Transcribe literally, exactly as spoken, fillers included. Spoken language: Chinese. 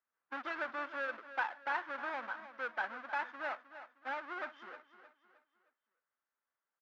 你这个就是百八十六嘛，对，百分之八十六，然后如果只